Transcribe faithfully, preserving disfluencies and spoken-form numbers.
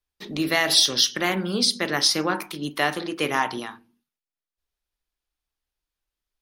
diversos premis per la seva activitat literària.